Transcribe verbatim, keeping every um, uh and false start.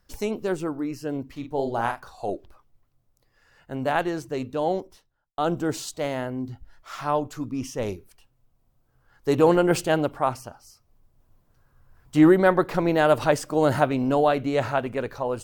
I think there's a reason people lack hope, and that is they don't understand how to be saved. They don't understand the process. Do you remember coming out of high school and having no idea how to get a college